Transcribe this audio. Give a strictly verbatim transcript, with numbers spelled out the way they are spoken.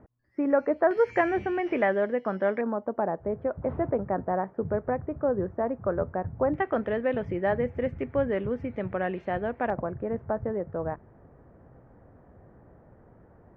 Si lo que estás buscando es un ventilador de control remoto para techo, este te encantará, súper práctico de usar y colocar. Cuenta con tres velocidades, tres tipos de luz y temporalizador para cualquier espacio de tu hogar.